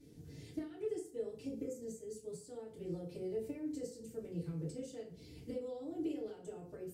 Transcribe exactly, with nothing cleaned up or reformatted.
Now, under this bill, kid businesses will still have to be located a fair distance from any competition. They will only be allowed to operate